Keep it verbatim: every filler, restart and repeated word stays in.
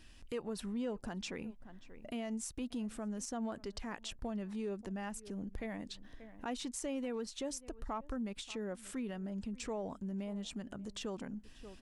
It was real country. And speaking from the somewhat detached point of view of the masculine parent, I should say there was just the proper mixture of freedom and control in the management of the children.